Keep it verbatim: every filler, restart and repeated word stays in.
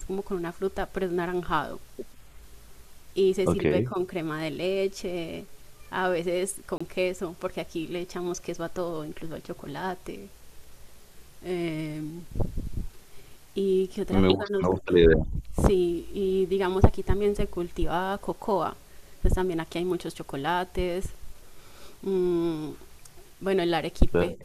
como con una fruta, pero es naranjado. Y se sirve Ok. con crema de leche, a veces con queso, porque aquí le echamos queso a todo, incluso al chocolate. Eh, ¿Y qué otra Me cosa gusta, nos me gusta la idea. Sí, y digamos aquí también se cultiva cocoa, entonces también aquí hay muchos chocolates. Mm, bueno, el arequipe,